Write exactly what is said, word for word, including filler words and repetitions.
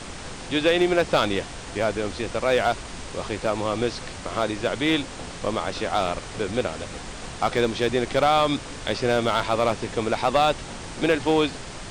جزئين من الثانية في هذه الأمسية الرائعة، وختامها مسك مع هالي زعبيل ومع شعار مناله. هكذا مشاهدينا الكرام عشنا مع حضراتكم لحظات من الفوز